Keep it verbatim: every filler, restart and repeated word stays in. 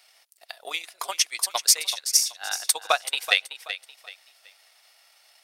uh, or you can contribute to conversations uh, and talk about anything.